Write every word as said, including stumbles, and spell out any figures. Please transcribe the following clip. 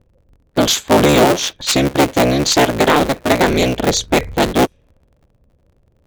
Els folíols sempre tenen cert grau de plegament respecte llur